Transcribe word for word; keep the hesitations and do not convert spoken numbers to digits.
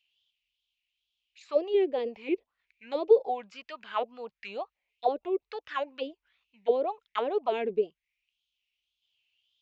সোনিয়া গান্ধীর নব অর্জিত ভাবমূর্তিও অটুট তো থাকবেই, বরং আরও বাড়বে।